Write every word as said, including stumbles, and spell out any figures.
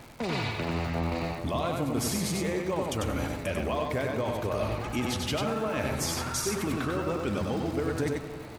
Live from the C C A Golf Tournament at Wildcat Golf Club, it's John and Lance, safely curled up in the Mobile Verite